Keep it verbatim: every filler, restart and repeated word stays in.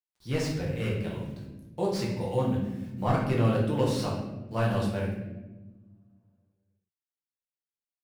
Jesper Ekelund. Otsikko on Markkinoille tulossa, lainausmerkki.